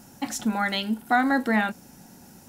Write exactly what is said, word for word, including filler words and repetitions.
Next morning, Farmer Brown